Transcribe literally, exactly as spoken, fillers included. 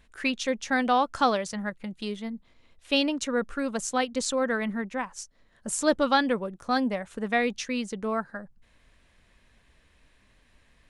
Kreacher turned all colors in her confusion, feigning to reprove a slight disorder in her dress. A slip of underwood clung there, for the very trees adore her.